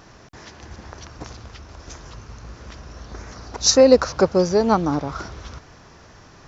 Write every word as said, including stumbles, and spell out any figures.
шелег в ка пэ зэ на нарах.